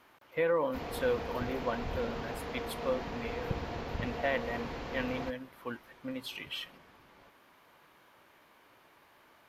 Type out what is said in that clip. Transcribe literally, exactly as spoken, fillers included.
Herron served only one term as Pittsburgh mayor and had an uneventful administration.